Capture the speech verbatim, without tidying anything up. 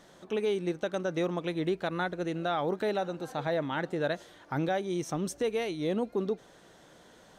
ಮಕ್ಕಳಿಗೆ ಇಲ್ಲಿರ್ತಕ್ಕಂಥ ದೇವ್ರ ಮಕ್ಕಳಿಗೆ ಇಡೀ ಕರ್ನಾಟಕದಿಂದ ಅವ್ರ ಕೈಲಾದಂಥ ಸಹಾಯ ಮಾಡ್ತಿದ್ದಾರೆ. ಹಂಗಾಗಿ ಈ ಸಂಸ್ಥೆಗೆ ಏನೂ ಕುಂದು